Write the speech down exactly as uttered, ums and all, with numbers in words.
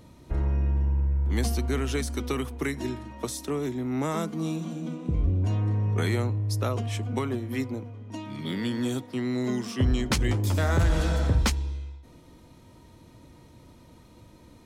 Вместо гаражей, с которых прыгали, построили магний. Район стал еще более видным, но меня к нему уже не притянет.